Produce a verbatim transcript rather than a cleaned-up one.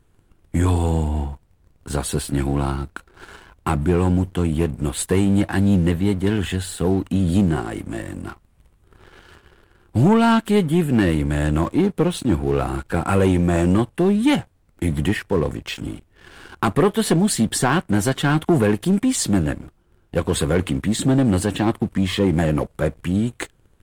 Jo, zase Sněhulák. A bylo mu to jedno, stejně ani nevěděl, že jsou i jiná jména. Hulák je divné jméno i pro Sněhuláka, ale jméno to je, i když poloviční. A proto se musí psát na začátku velkým písmenem. Jako se velkým písmenem na začátku píše jméno Pepík